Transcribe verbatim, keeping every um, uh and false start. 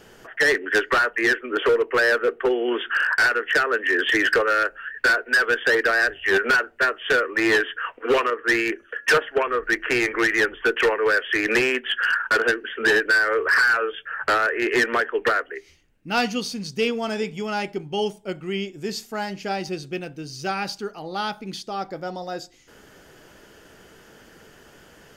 game, because Bradley isn't the sort of player that pulls out of challenges. He's got a that never say die attitude, and that that certainly is one of the just one of the key ingredients that Toronto F C needs and hopes now has uh, in Michael Bradley. Nigel, since day one, I think you and I can both agree this franchise has been a disaster, a laughingstock of M L S.